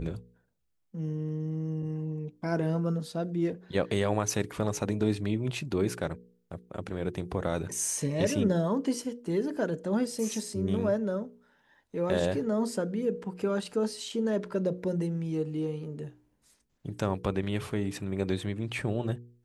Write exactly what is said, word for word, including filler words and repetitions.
entendeu? Hum, caramba, não sabia. E é, e é uma série que foi lançada em dois mil e vinte e dois, cara, a, a primeira temporada. E Sério? assim, Não, tem certeza, cara? É tão recente assim? Não é, sim, não. Eu acho que é. não, sabia? Porque eu acho que eu assisti na época da pandemia ali ainda. Então, a pandemia foi, se não me engano, dois mil e vinte e um, né?